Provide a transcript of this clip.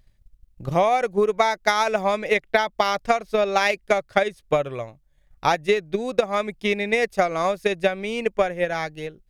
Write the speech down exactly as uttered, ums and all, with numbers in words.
घर घुरबा काल हम एकटा पाथर सँ लागि कऽ खसि पड़लहुँ आ जे दूध हम कीनने छलहुँ से जमीन पर हेरा गेल।